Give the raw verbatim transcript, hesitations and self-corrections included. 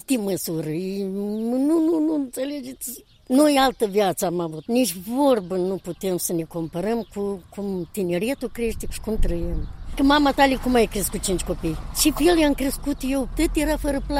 măsuri, nu, nu, nu înțelegeți. Noi altă viață am avut, nici vorbă nu putem să ne comparăm cu cum tineretul crește și cum trăim. Că mama tale cum ai crescut cinci copii? Și pe el i-am crescut eu, tot era fără plată.